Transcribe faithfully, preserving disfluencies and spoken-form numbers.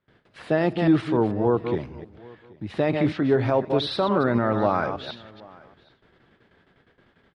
Thank you for working. We thank you for your help this summer in our lives.